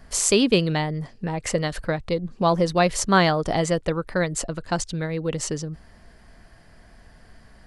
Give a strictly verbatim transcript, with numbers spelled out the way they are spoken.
Saving men, Maxineff corrected, while his wife smiled as at the recurrence of a customary witticism.